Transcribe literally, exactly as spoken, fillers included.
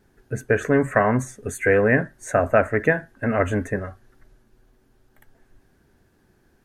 especially in France, Australia, South Africa and Argentina.